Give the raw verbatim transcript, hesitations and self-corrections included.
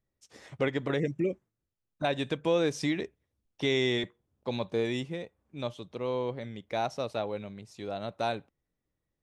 Porque, por ejemplo, sea, yo te puedo decir que, como te dije, nosotros en mi casa, o sea, bueno, mi ciudad natal,